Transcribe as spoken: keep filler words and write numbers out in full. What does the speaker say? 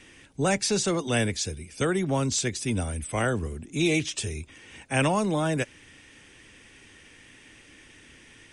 Lexus of Atlantic City, thirty-one sixty-nine Fire Road, E H T, and online at